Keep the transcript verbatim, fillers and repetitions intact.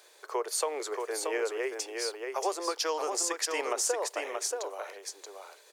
recorded songs with in the early eighties. I wasn't much older than sixteen myself, I hasten to add.